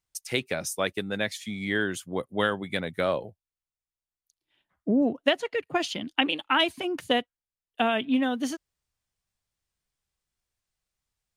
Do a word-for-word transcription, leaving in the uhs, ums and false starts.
take us? Like in the next few years, wh- where are we going to go? Ooh, that's a good question. I mean, I think that, uh, you know, this is